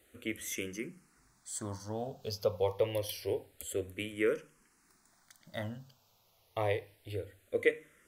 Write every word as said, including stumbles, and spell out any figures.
keeps changing. So row is the bottommost row, so B here and I here. Okay,